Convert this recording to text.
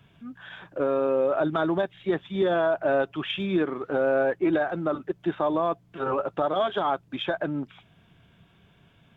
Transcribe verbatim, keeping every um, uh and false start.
المعلومات السياسية تشير إلى أن الاتصالات تراجعت بشأن